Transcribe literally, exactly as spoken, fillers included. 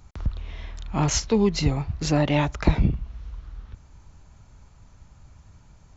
a'studio зарядка